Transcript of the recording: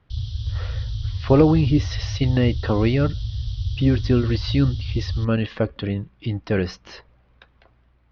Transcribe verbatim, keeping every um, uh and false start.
Following his Senate career, Purtill resumed his manufacturing interests.